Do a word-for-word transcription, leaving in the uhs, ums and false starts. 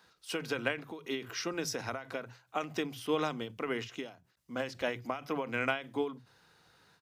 Switzerland को एक शून्य से हराकर अंतिम सोलह में प्रवेश किया। मैच का एकमात्र व निर्णायक गोल